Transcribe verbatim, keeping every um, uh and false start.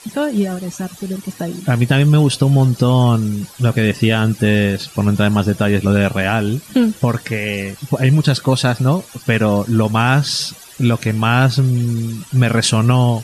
y ahora es Arthur el que está ahí. A mí también me gustó un montón lo que decía antes, por no entrar en más detalles, lo de Real, mm. porque hay muchas cosas, ¿no? Pero lo más... Lo que más me resonó